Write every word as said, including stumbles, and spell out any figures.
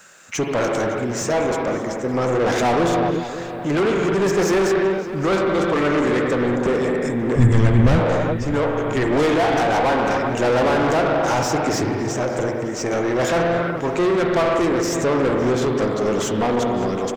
para tranquilizarlos, para que estén más relajados, y lo único que tienes que hacer es, no es, no es ponerlo directamente en, en el animal, sino que huela a lavanda, y la lavanda hace que se empiece a tranquilizar, a relajar, porque hay una parte del sistema nervioso, tanto de los humanos como de los